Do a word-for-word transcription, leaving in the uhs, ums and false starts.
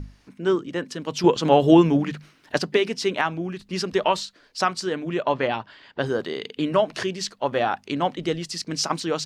ned i den temperatur som overhovedet muligt. Altså begge ting er muligt, ligesom det også samtidig er muligt at være, hvad hedder det, enormt kritisk og være enormt idealistisk, men samtidig også